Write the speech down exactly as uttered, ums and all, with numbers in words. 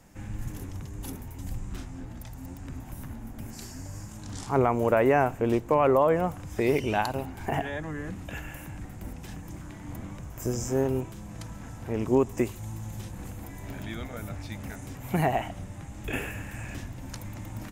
A la muralla Felipe Baloy, ¿no? Sí, claro. Muy bien, muy bien. Este es el, el Guti. El ídolo de las chicas.